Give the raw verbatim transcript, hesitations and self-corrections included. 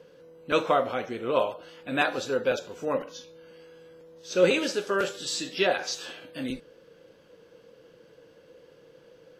no carbohydrate at all, and that was their best performance. So he was the first to suggest, and he